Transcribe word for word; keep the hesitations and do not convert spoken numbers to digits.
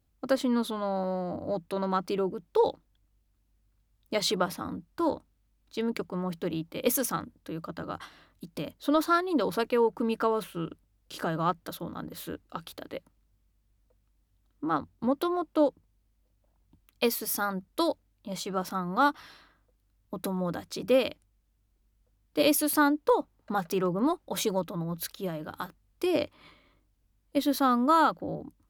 私のその夫のマティログとヤシバさんと事務局もう一人いて S さんという方がいて、そのさんにんでお酒を酌み交わす機会があったそうなんです、秋田で。まあもともと S さんとヤシバさんがお友達で、で S さんとマティログもお仕事のお付き合いがあって、 S さんがこう